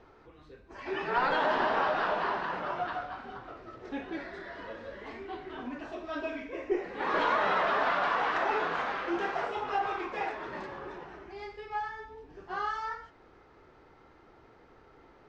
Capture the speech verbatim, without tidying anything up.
Conocer. ¿Me estás soplando el bistec? ¿Tú te estás soplando el bistec? Estoy van a...